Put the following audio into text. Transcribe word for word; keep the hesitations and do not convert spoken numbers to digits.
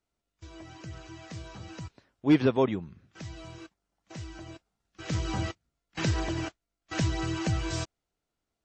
with the volume.